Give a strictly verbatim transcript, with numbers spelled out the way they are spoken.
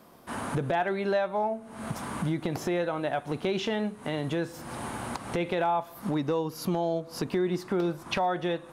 The battery level, you can see it on the application, and just take it off with those small security screws, charge it,